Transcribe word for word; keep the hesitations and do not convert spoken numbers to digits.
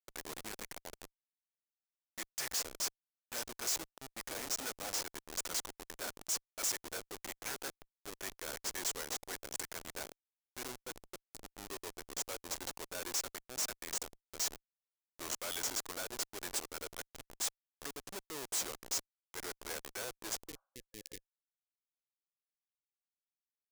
categoría de grado. En Texas, la educación pública es la base de nuestras comunidades, asegurando que cada niño tenga acceso a escuelas de calidad, pero imagina un futuro donde los vales escolares amenazan esta educación. Los vales escolares pueden sonar atractivos, prometiendo opciones, pero en realidad despejan.